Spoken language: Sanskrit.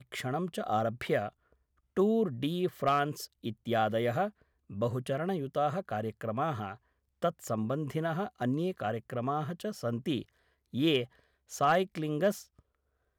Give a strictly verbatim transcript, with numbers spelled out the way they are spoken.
क्षणं च आरभ्य टूर् डी फ्रान्स् इत्यादयः बहुचरणयुताः कार्यक्रमाः तत्सम्बन्धिनः अन्ये कार्यक्रमाः च सन्ति ये सायक्लिङ्ग्स्